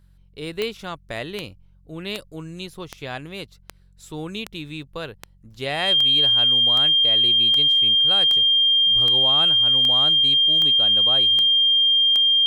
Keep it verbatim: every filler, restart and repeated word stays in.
एह्‌दे शा पैह्‌लें, उ'नें उन्नी सौ छेआनुएं च सोनी टीवी पर जै वीर हनुमान टैलीविजन श्रृंखला च भगवान हनुमान दी भूमिका नभाई ही।